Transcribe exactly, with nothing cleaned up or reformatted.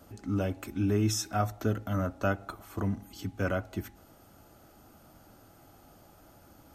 like lace after an attack from hyperactive.